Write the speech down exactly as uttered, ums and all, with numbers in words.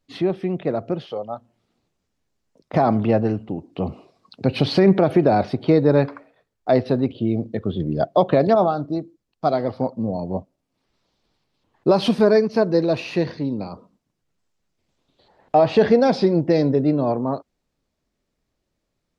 sia finché la persona cambia del tutto. Perciò sempre affidarsi, chiedere ai tzadikim e così via. Ok, andiamo avanti, paragrafo nuovo. La sofferenza della Shekhinah. La Shekhinah si intende di norma